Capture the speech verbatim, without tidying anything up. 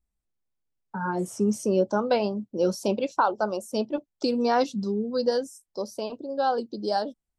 Ai, sim, sim, eu também. Eu sempre falo também, sempre eu tiro minhas dúvidas, tô sempre indo ali pedir ajuda.